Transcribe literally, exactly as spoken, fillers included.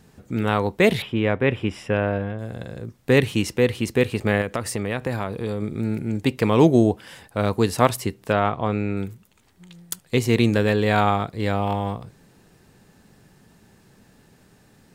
nagu PERHi ja PERHis, PERHis, PERHis, PERHis me tahtsime jah teha pikema lugu, kuidas arstid on esirindadel ja, ja